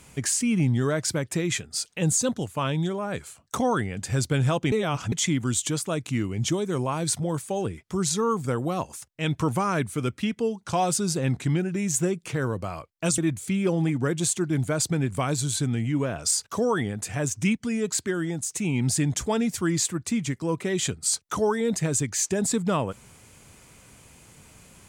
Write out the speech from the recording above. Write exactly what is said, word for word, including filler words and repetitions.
exceeding your expectations, and simplifying your life. Corient has been helping achievers just like you enjoy their lives more fully, preserve their wealth, and provide for the people, causes, and communities they care about. As a fee-only registered investment advisors in the U S, Corient has deeply experienced teams in twenty-three strategic locations. Corient has extensive knowledge